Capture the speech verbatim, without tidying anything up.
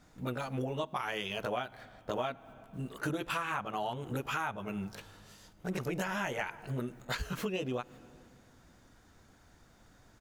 มันก็มูนก็ไปแต่ว่าแต่ว่าคือด้วยภาพอะน้องด้วยภาพอะมันมันยังไม่ได้อ่ะมันพูดไงดีวะ